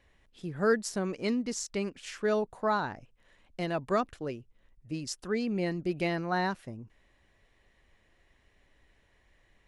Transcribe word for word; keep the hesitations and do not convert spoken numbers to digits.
He heard some indistinct shrill cry, and abruptly these three men began laughing.